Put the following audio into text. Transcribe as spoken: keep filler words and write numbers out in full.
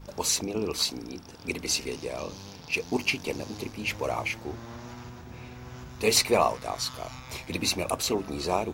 osmělil snít, kdybys věděl, že určitě neutrpíš porážku? To je skvělá otázka. Kdybys měl absolutní záruku,